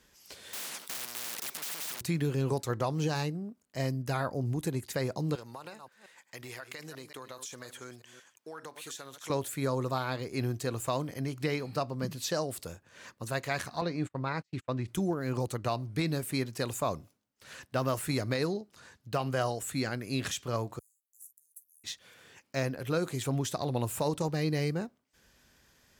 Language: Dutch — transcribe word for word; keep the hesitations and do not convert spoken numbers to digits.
tien uur in Rotterdam zijn. En daar ontmoette ik twee andere mannen. En die herkende ik doordat ze met hun oordopjes aan het klootviolen waren in hun telefoon. En ik deed op dat moment hetzelfde. Want wij krijgen alle informatie van die tour in Rotterdam binnen via de telefoon. Dan wel via mail, dan wel via een ingesproken. En het leuke is, we moesten allemaal een foto meenemen.